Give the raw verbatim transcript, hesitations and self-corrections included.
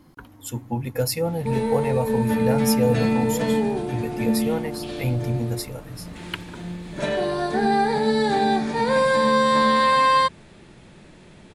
Sus publicaciones le pone bajo vigilancia de los rusos, investigaciones e intimidaciones.